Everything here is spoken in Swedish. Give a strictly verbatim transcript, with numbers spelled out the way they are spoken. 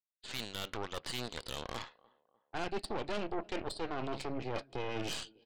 Finna dolda ting heter den, va? Ja, det är två. Den boken och så en annan som heter